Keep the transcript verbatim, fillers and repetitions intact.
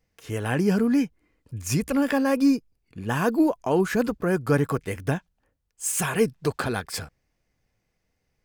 खेलाडीहरूले जित्नका लागि लागुऔषध प्रयोग गरेको देख्दा साह्रै दुःख लाग्छ।